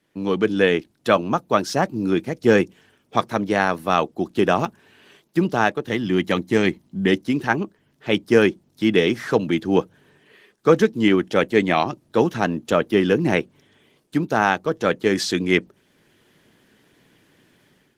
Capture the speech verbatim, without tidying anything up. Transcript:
ngồi bên lề tròn mắt quan sát người khác chơi hoặc tham gia vào cuộc chơi đó. Chúng ta có thể lựa chọn chơi để chiến thắng hay chơi chỉ để không bị thua. Có rất nhiều trò chơi nhỏ cấu thành trò chơi lớn này. Chúng ta có trò chơi sự nghiệp,